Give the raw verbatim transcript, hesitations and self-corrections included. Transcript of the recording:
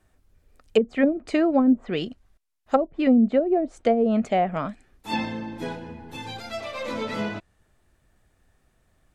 It's room two one three. Hope you enjoy your stay in Tehran.